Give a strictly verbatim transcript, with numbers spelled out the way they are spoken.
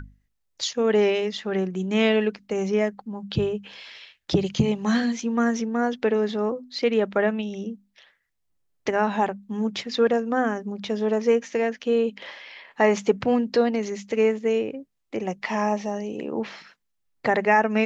sobre, sobre el dinero, lo que te decía, como que quiere que dé más y más y más, pero eso sería para mí trabajar muchas horas más, muchas horas extras que a este punto, en ese estrés de, de la casa, de uf, cargarme